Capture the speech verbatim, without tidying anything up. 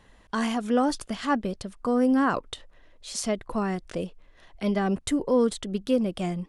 "I have lost the habit of going out," she said quietly, "and I'm too old to begin again.